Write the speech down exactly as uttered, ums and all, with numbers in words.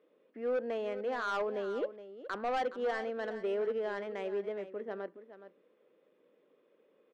Pure నెయ్యి అండి, ఆవు నెయ్యి. అమ్మవారికి కానీ మనం దేవుడికి కానీ నైవేద్యం ఎప్పుడు సమర్పి